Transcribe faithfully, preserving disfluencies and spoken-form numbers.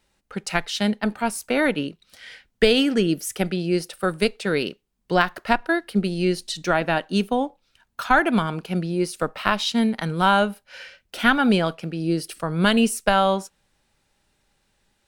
protection, and prosperity. Bay leaves can be used for victory. Black pepper can be used to drive out evil. Cardamom can be used for passion and love. Chamomile can be used for money spells.